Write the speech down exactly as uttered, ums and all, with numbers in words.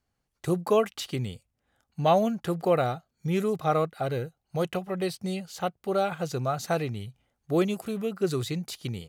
धूपगढ़ थिखिनि: माउन्ट धूपगढ़आ मिरु भारत आरो मध्य प्रदेशनि सातपुड़ा हाजोमा सारिनि बयनिख्रुइबो गोजौसिन थिखिनि।